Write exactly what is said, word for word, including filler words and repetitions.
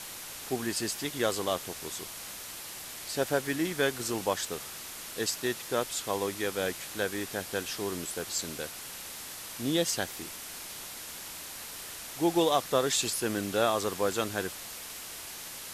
Publisistik yazılar toplusu. Səfəvilik və qızılbaşlıq. Estetika, psixologiya və kütləvi təhtəl şuur müstəvisində. Niyə səhvi? Google axtarış sistemində Azərbaycan hərf